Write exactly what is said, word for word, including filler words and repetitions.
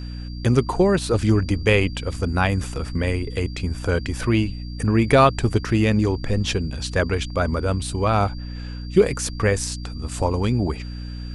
In the course of your debate of the ninth of May eighteen thirty-three, in regard to the triennial pension established by Madame Suard, you expressed the following wish.